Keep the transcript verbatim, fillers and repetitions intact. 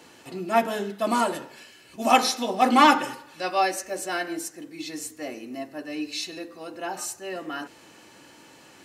Najbolj tamale, v varstvo armade. Da vojska zanje skrbi že zdaj, ne pa da jih šele ko odrastejo mat.